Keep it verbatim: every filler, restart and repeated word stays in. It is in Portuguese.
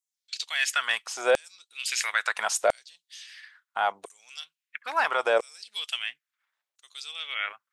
que tu conhece também, que quiser. Não sei se ela vai estar aqui na cidade. A Bruna. Tu lembra dela? Ela é de boa também. Qualquer coisa eu levo ela.